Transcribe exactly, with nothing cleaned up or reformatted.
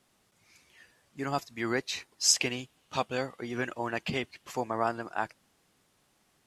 You don't have to be rich, skinny, popular, or even own a cape to perform a random act.